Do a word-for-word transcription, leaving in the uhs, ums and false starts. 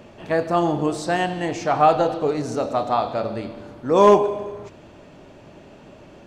कहता हूँ हुसैन ने शहादत को इज्जत अता कर दी। लोग